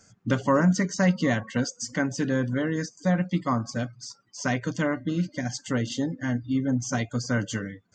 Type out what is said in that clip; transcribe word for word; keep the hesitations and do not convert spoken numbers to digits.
The forensic psychiatrists considered various therapy concepts: psychotherapy, castration, and even psychosurgery.